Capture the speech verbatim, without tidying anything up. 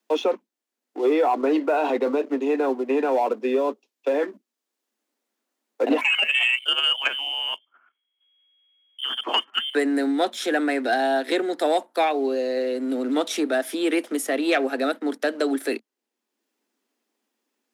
ستاشر وايه عمالين بقى هجمات من هنا ومن هنا وعرضيات، فاهم؟ فدي ان الماتش لما يبقى غير متوقع وانه الماتش يبقى فيه رتم سريع وهجمات مرتده والفرق